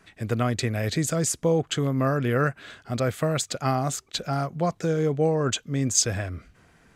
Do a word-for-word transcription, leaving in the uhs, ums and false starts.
In the nineteen eighties, I spoke to him earlier and I first asked uh, what the award means to him.